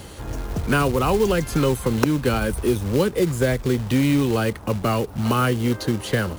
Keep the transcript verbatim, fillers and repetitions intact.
Now, what I would like to know from you guys is what exactly do you like about my YouTube channel?